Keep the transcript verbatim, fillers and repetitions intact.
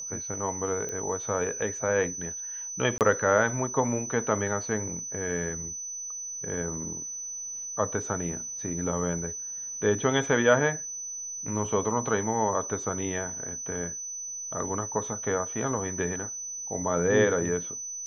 ese nombre eh, o esa, esa etnia. No, y por acá es muy común que también hacen em, em, artesanía, sí, la venden. De hecho, en ese viaje nosotros nos traímos artesanía, este, algunas cosas que hacían los indígenas con madera y Ujú. eso.